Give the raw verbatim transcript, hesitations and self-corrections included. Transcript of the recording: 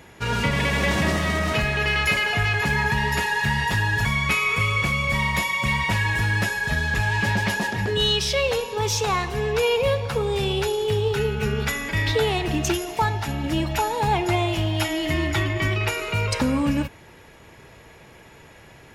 你是一朵向日葵，片片金黄的花蕊。